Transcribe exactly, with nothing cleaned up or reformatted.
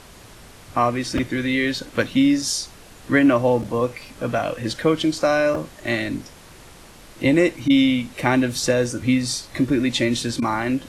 obviously, through the years, but he's written a whole book about his coaching style, and in it, he kind of says that he's completely changed his mind